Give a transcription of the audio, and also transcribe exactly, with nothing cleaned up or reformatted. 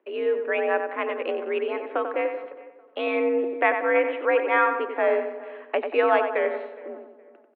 You bring up kind of ingredient focused in beverage right now because I feel like there's